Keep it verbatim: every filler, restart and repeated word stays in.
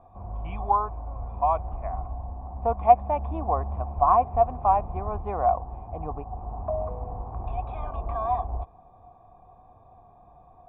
Keyword podcast. So text that keyword to five seven five zero zero and you'll be...